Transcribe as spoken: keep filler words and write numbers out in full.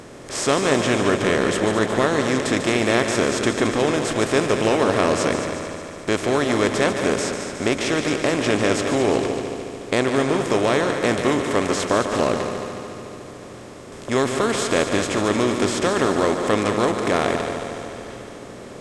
Some engine repairs will require you to gain access to components within the blower housing. Before you attempt this, make sure the engine has cooled, and remove the wire and boot from the spark plug. Your first step is to remove the starter rope from the rope guide.